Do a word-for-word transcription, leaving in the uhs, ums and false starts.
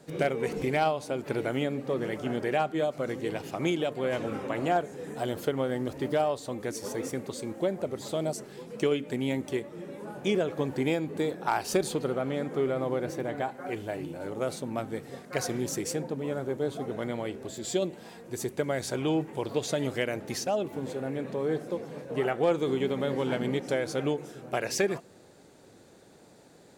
Estar destinados al tratamiento de la quimioterapia para que la familia pueda acompañar al enfermo diagnosticado. Son casi seiscientas cincuenta personas que hoy tenían que ir al continente a hacer su tratamiento y lo van a poder hacer acá en la isla. De verdad son más de casi mil seiscientos millones de pesos que ponemos a disposición del sistema de salud por dos años garantizado el funcionamiento de esto y el acuerdo que yo tomé con la ministra de Salud para hacer esto.